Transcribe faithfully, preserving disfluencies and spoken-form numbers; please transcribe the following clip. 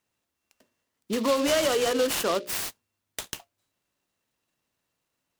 You go wear your yellow shorts?